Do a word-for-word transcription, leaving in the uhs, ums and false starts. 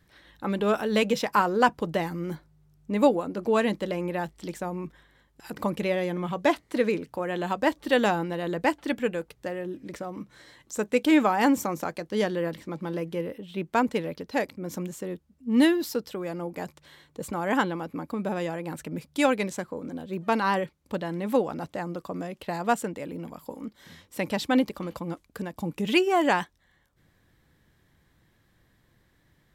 ja, men då lägger sig alla på den nivån. Då går det inte längre att, liksom, att konkurrera genom att ha bättre villkor eller ha bättre löner eller bättre produkter. Liksom. Så att det kan ju vara en sån sak att då gäller det liksom att man lägger ribban tillräckligt högt. Men som det ser ut nu så tror jag nog att det snarare handlar om att man kommer behöva göra ganska mycket i organisationerna. Ribban är på den nivån att det ändå kommer krävas en del innovation. Sen kanske man inte kommer kon- kunna konkurrera